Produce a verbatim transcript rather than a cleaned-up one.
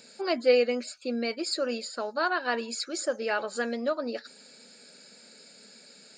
Azzayri s timmad-is ur yessaweḍ ara ɣer yiswi-s ad yerẓ amennuɣ n yiqeffafen.